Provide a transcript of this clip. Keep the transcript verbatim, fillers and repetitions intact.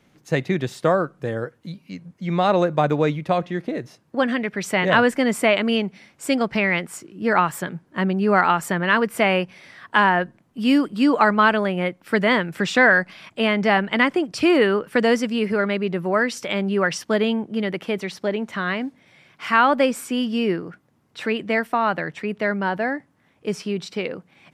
say, too, to start there, you, you model it by the way you talk to your kids. one hundred percent. Yeah. I was going to say, I mean, single parents, you're awesome. I mean, you are awesome. And I would say, uh, You you are modeling it for them, for sure. And um, and I think, too, for those of you who are maybe divorced and you are splitting, you know, the kids are splitting time, how they see you treat their father, treat their mother is huge, too.